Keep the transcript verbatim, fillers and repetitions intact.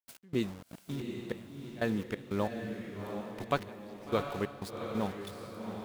mais ni hyper lent, pour pas que ce soit complètement stagnant.